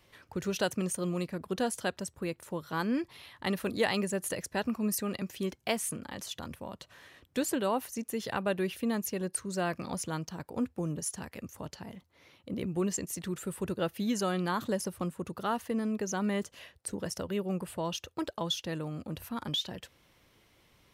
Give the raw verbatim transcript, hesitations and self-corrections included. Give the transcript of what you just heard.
Kulturstaatsministerin Monika Grütters treibt das Projekt voran. Eine von ihr eingesetzte Expertenkommission empfiehlt Essen als Standort. Düsseldorf sieht sich aber durch finanzielle Zusagen aus Landtag und Bundestag im Vorteil. In dem Bundesinstitut für Fotografie sollen Nachlässe von Fotografinnen gesammelt, zu Restaurierung geforscht und Ausstellungen und Veranstaltungen.